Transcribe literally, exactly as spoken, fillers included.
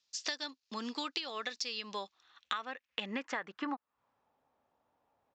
പുസ്തകം മുൻകൂട്ടി ഓർഡർ ചെയ്യുമ്പോൾ അവർ എന്നെ ചതിക്കുമോ?